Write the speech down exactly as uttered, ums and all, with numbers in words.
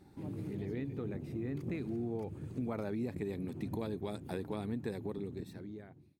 En el evento, el accidente, hubo un guardavidas que diagnosticó adecuadamente de acuerdo a lo que se había